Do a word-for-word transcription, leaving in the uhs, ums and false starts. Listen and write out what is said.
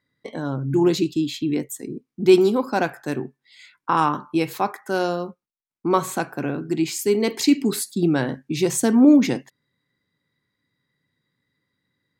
důležitější věci denního charakteru. A je fakt masakr, když si nepřipustíme, že se může.